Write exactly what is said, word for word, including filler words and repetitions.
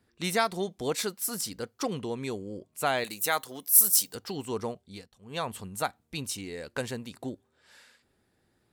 李嘉图驳斥自己的众多谬误，在李嘉图自己的著作中也同样存在，并且根深蒂固。